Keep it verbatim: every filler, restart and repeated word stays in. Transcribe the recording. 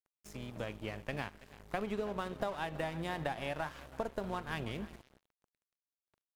bagian tengah. Kami juga memantau adanya daerah pertemuan angin